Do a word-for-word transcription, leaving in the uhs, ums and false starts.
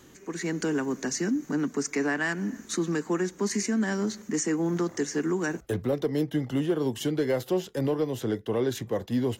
por ciento de la votación, bueno, pues quedarán sus mejores posicionados de segundo o tercer lugar. El planteamiento incluye reducción de gastos en órganos electorales y partidos,